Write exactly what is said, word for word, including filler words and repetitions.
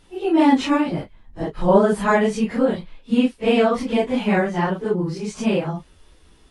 Mickey Man tried it, but pull as hard as he could, he failed to get the hairs out of the Woozy's tail.